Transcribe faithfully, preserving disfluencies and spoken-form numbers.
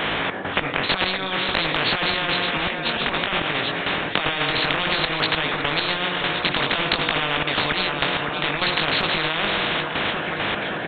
necesarios y necesarias, importantes para el desarrollo de nuestra economía y por tanto para la mejoría de nuestra sociedad.